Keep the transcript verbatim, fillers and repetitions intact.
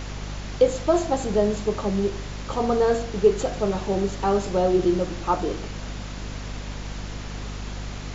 Its first residents were commu- commoners evicted from their homes elsewhere within the Republic.